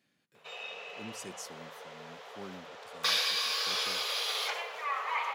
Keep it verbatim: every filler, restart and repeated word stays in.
Umsetzung von Kohlenhydraten und Fette